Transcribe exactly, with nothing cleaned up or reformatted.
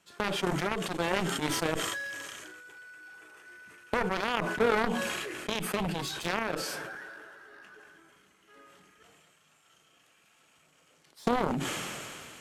Special job today, he said. Oh, voilà, Paul, he thinks he's jealous. So,